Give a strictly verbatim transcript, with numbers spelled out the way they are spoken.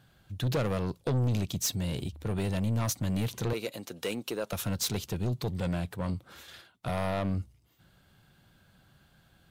doe daar wel onmiddellijk iets mee. Ik probeer dat niet naast mij neer te leggen en te denken dat dat van het slechte wil tot bij mij kwam. Um,